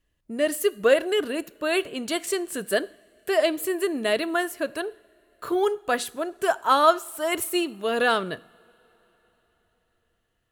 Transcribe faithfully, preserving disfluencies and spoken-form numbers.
نرسہِ بٔرۍ نہٕ رٕتۍ پٲٹھۍ انجكشن سٕژن تہٕ أمۍ سٕنزِ نرِ منٛزٕ ہیوٚتن خوٗن پشپُن تہٕ آو سٲرِسٕے وٲرٲونہٕ۔